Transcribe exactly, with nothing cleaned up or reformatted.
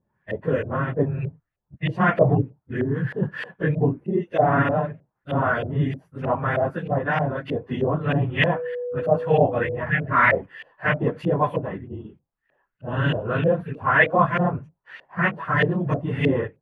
ให้เกิดมาเป็นนิชาตบุตรหรือเป็นบุตรที่จะมีสมัยแล้วซึ่งรายได้แล้วเกียรติยศอะไรอย่างเงี้ยแล้วก็โชคอะไรเงี้ยห้ามทายห้ามเปรียบเทียบว่าคนไหนดีอ่าแล้วเรื่องสุดท้ายก็ห้ามห้ามทายเรื่องอุบัติเหตุ